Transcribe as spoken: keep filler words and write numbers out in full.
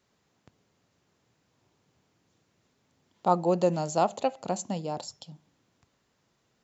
погода на завтра в красноярске